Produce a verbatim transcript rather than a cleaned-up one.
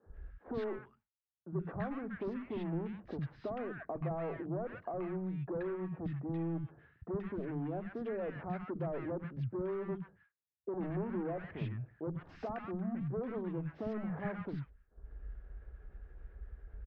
So the conversation needs to start about what are we going to do differently. Yesterday I talked about let's build in a new direction. Let's stop rebuilding the same house of